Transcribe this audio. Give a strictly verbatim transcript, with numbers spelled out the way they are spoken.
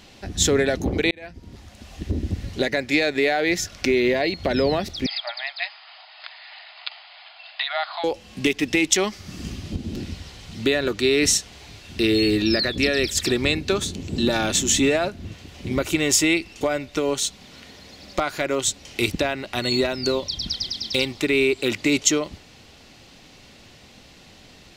Sobre la cumbrera, la cantidad de aves que hay, palomas principalmente. Debajo de este techo, vean lo que es eh, la cantidad de excrementos, la suciedad. Imagínense cuántos pájaros están anidando entre el techo